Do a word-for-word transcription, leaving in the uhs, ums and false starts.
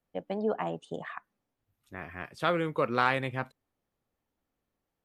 ดับเบิลยู ไอ ที ค่ะนะฮะชอบอย่าลืมกดไลค์นะครับ